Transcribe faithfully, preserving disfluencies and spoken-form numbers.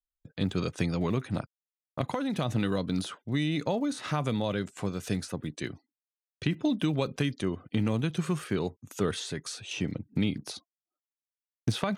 into the thing that we're looking at. According to Anthony Robbins, we always have a motive for the things that we do. People do what they do in order to fulfill their six human needs. In fact,